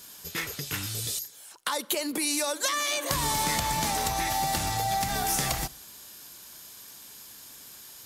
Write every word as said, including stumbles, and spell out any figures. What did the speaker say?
I can be your lighthouse.